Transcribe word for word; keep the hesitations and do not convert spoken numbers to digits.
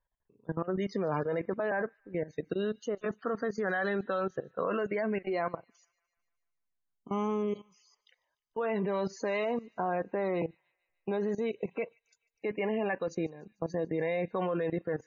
Mejor dicho, me vas a tener que pagar porque así tú eres profesional entonces. Todos los días me llamas. Mm, pues no sé, a ver, te, no sé si, es que, ¿qué tienes en la cocina? O sea, tienes como lo indispensable.